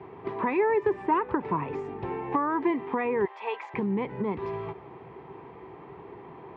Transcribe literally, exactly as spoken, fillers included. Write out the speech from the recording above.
Prayer is a sacrifice. Fervent prayer takes commitment.